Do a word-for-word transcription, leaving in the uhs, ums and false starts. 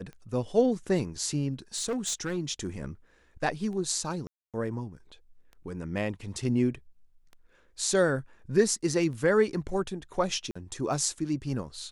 The whole thing seemed so strange to him that he was silent for a moment, when the man continued, "Sir, this is a very important question to us Filipinos.